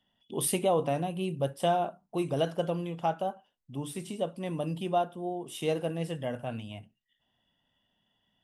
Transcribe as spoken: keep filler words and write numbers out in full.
तो उससे क्या होता है ना कि बच्चा कोई गलत कदम नहीं उठाता। दूसरी चीज, अपने मन की बात वो शेयर करने से डरता नहीं है।